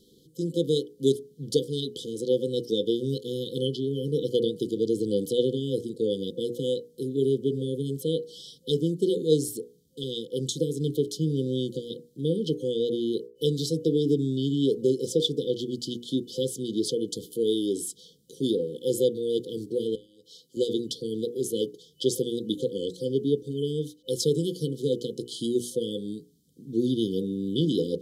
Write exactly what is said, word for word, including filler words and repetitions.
think of it with definitely positive and like loving uh, energy around it. Like, I don't think of it as an insult at all. I think growing up I thought it would have been more of an insult. I think that it was uh, in two thousand fifteen when we got marriage equality, and just like the way the media, they, especially the L G B T Q plus media, started to phrase queer as a more like umbrella loving term that was like just something that we could all kind of be a part of. And so I think I kind of like got the cue from reading and media